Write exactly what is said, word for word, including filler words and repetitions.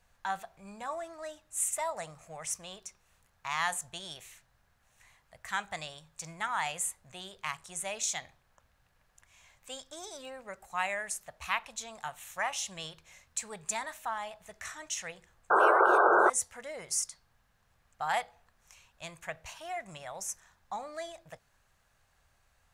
of knowingly selling horse meat as beef. The company denies the accusation. The E U requires the packaging of fresh meat to identify the country where it was produced. But in prepared meals, only the